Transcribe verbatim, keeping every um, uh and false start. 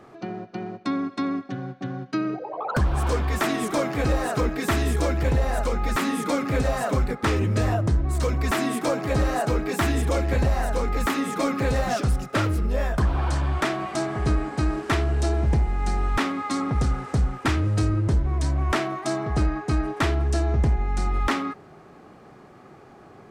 Сколько зим, сколько лет, сколько зим, сколько лет, сколько зим, сколько лет, сколько перемен. Сколько зим, сколько лет, сколько зим, сколько лет, сколько зим, сколько лет. Еще скитаться мне.